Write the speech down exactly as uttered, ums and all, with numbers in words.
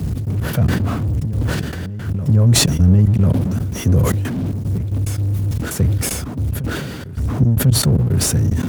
Femma. Jag känner mig glad idag. Sex. Hon försover sig